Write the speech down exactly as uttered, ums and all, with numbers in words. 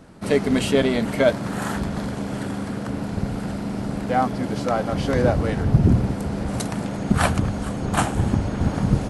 Take the machete and cut down through the side, and I'll show you that later.